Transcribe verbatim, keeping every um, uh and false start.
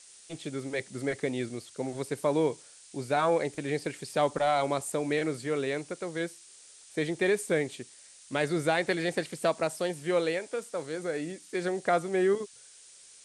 dos, me dos mecanismos. Como você falou, usar a inteligência artificial para uma ação menos violenta talvez seja interessante. Mas usar a inteligência artificial para ações violentas talvez aí seja um caso meio